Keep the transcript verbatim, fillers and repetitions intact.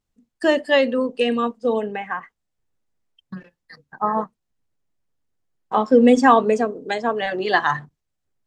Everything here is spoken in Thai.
เคยเคยดูเกมออฟโ n นไหมคะอ๋ออ๋อคือไม่ชอบไม่ชอบไม่ชอบแนวนี้เหรอคะ